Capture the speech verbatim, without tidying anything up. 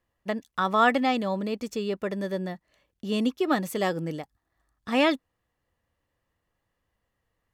നടൻ അവാർഡിനായി നോമിനേറ്റ് ചെയ്യപ്പെടുന്നതെന്ന് എനിക്ക് മനസ്സിലാകുന്നില്ല. അയാൾ